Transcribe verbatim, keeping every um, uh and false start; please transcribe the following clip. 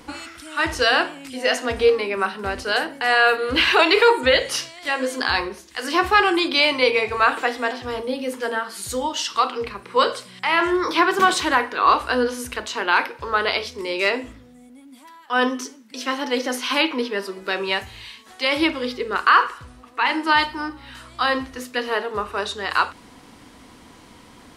Heute diese erstmal Gel-Nägel machen, Leute. Ähm, und ihr kommt mit. Ich habe ein bisschen Angst. Also ich habe vorher noch nie Gel-Nägel gemacht, weil ich meinte, meine Nägel sind danach so Schrott und kaputt. Ähm, ich habe jetzt immer Shellac drauf. Also das ist gerade Shellac und meine echten Nägel. Und ich weiß halt nicht, das hält nicht mehr so gut bei mir. Der hier bricht immer ab, auf beiden Seiten. Und das blättert halt auch mal voll schnell ab.